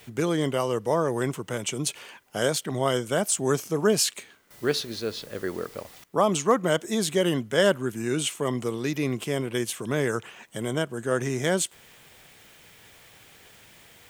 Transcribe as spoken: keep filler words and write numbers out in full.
billion dollars borrow-in for pensions. I asked him why that's worth the risk. Risk exists everywhere, Bill. Rahm's roadmap is getting bad reviews from the leading candidates for mayor, and in that regard, he has